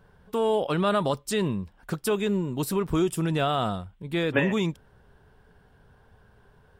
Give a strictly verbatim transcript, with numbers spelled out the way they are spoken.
또 얼마나 멋진 극적인 모습을 보여주느냐. 이게 네. 농구 인기